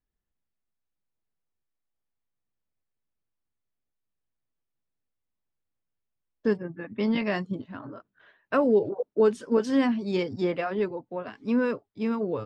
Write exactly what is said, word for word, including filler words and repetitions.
对对对，边界感挺强的。哎，我我我之我之前也也了解过波兰，因为因为我